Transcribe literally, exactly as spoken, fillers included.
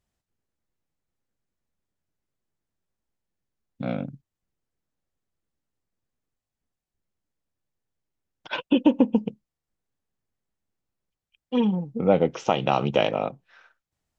うん。うんなんか臭いな、みたいな。